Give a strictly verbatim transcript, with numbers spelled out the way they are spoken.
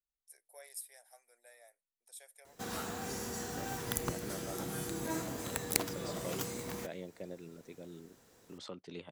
كويس فيها الحمد لله يعني. انت شايف كده برضه؟ احنا فعلا ايا كان النتيجة اللي وصلت ليها.